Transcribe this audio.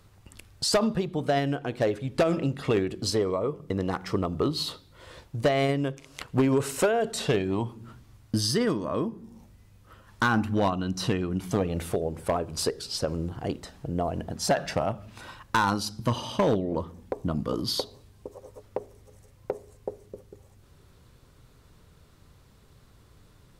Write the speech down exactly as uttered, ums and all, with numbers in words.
Some people then, okay, if you don't include zero in the natural numbers, then we refer to zero and one and two and three and four and five and six and seven and eight and nine, et cetera as the whole numbers.